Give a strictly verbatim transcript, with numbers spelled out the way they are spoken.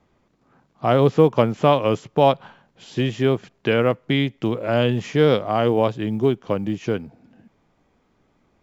I also consult a sport physiotherapist to ensure I was in good condition